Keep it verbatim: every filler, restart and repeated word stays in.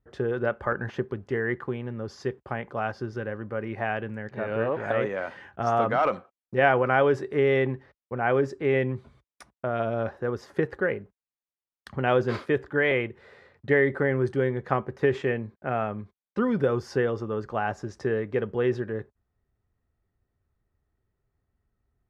to that partnership with Dairy Queen and those sick pint glasses that everybody had in their cupboard. Yep. Right? Hell yeah, still um, got them. Yeah, when I was in when I was in uh, that was fifth grade. When I was in fifth grade, Dairy Queen was doing a competition um, through those sales of those glasses to get a blazer to